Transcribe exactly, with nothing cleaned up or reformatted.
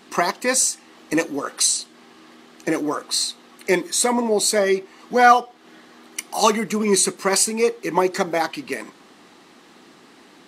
practice, and it works. And it works. And someone will say, well, all you're doing is suppressing it. It might come back again.